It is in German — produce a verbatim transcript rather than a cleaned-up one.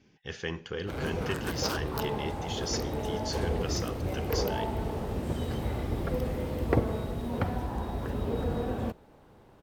Eventuell könnte dies ein genetisches Indiz für das Altern sein.